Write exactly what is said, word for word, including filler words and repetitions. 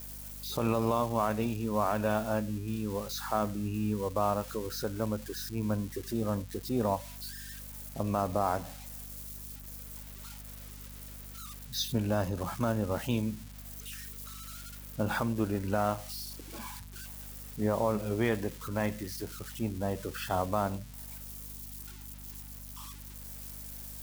सल्लल्लाहु अलैहि व अला आलिहि व अस्हाबिहि व बारक व सल्लम तस्लीमन कसीरन कसीरा अम्मा बाद। बिस्मिल्लाहिर रहमानिर रहीम। Alhamdulillah, we are all aware that tonight is the fifteenth night of Sha'ban.